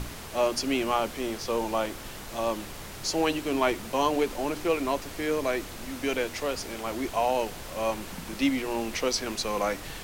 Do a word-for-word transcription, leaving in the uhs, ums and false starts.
uh, to me, in my opinion. So, like, um, someone you can, like, bond with on the field and off the field, like, you build that trust. And, like, we all, um, the D B room, trust him. So, like,